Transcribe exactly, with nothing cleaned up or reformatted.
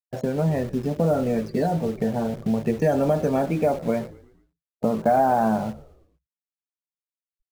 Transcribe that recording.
hacer unos ejercicios con la universidad, porque ajá, como estoy estudiando matemática, pues toca